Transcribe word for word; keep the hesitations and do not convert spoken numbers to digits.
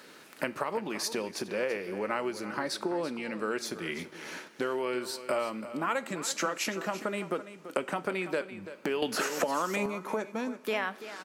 and probably still today, when I was in high school and university, there was um, not a construction company, but a company that builds farming equipment. Yeah.